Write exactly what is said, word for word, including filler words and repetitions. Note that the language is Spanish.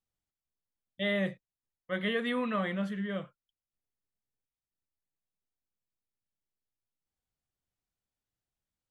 Eh, porque yo di uno y no sirvió.